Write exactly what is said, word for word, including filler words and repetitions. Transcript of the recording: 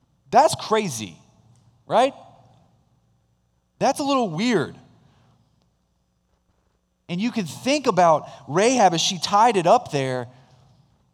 That's crazy, right? That's a little weird. And you can think about Rahab as she tied it up there.